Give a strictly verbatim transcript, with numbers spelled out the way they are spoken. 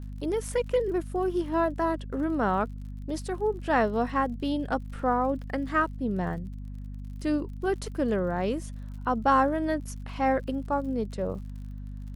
In a second before he heard that remark, Mister Hoopdriver had been a proud and happy man. To particularize, a baronet's heir incognito.